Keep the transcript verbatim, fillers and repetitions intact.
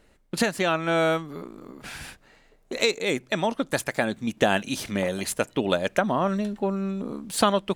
Sen sijaan ei, ei, en mä usko, että tästäkään nyt mitään ihmeellistä tulee. Tämä on niin kuin sanottu